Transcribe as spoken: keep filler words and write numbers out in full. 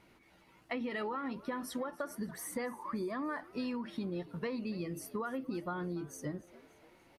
Agraw-a yekka s waṭas deg usaki i yukin Iqbayliyen s twaɣit yeḍran yid-sen.